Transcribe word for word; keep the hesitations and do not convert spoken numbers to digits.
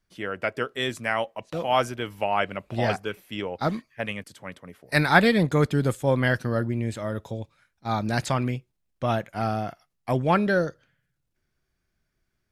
here that there is now a so, positive vibe and a positive yeah, feel I'm, heading into twenty twenty-four. And I didn't go through the full American Rugby News article. Um, that's on me. But uh, I wonder